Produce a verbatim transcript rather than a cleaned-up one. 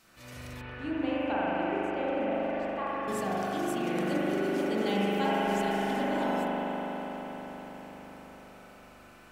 You may find that its data numbers have to result easier than moving to the ninety-five percent and above.